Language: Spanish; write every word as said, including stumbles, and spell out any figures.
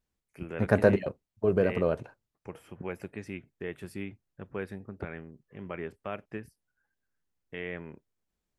Me Claro que sí. encantaría volver a De, probarla. por supuesto que sí. De hecho, sí, la puedes encontrar en, en varias partes. Em,